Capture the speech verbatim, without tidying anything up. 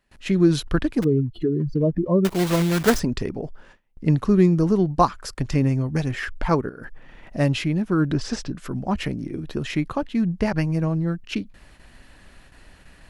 She was particularly curious about the articles on your dressing table, including the little box containing a reddish powder, and she never desisted from watching you till she caught you dabbing it on your cheek.